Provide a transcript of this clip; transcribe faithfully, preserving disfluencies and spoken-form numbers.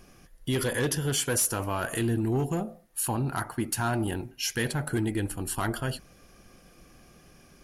Ihre ältere Schwester war Eleonore von Aquitanien, später Königin von Frankreich.